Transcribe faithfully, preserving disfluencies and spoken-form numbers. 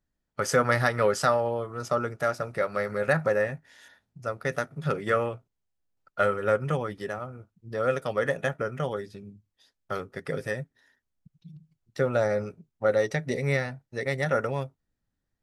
Hồi xưa mày hay ngồi sau sau lưng tao xong kiểu mày mày rap bài đấy, xong cái tao cũng thử vô. Ừ, lớn rồi gì đó, nhớ là còn mấy đoạn rap lớn rồi thì- ừ, kiểu kiểu thế. Chung là bài đấy chắc dễ nghe, dễ nghe nhất rồi đúng không?